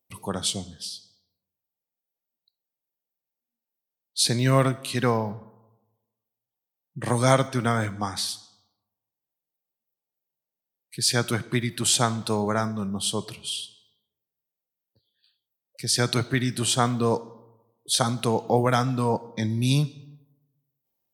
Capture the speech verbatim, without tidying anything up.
nuestros corazones. Señor, quiero rogarte una vez más que sea tu Espíritu Santo obrando en nosotros, que sea tu Espíritu Santo, Santo obrando en mí